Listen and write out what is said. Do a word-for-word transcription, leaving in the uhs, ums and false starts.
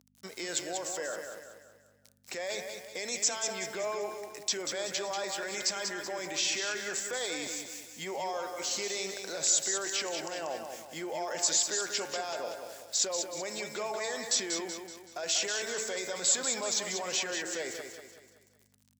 is warfare. Okay? Anytime you go to evangelize or anytime you're going to share your faith, you are hitting a spiritual realm. You are, it's a spiritual battle. So when you go into uh, sharing your faith, I'm assuming most of you want to share your faith.